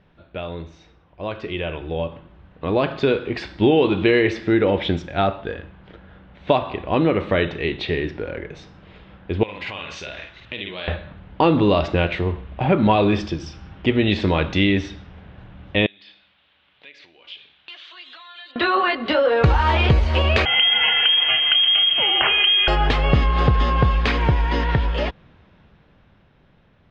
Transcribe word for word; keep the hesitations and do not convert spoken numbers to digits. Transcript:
Balance. I like to eat out a lot. I like to explore the various food options out there. Fuck it, I'm not afraid to eat cheeseburgers, is what I'm trying to say. Anyway, I'm The Last Natural. I hope my list has given you some ideas, and thanks for watching. If we're gonna do it, do it right.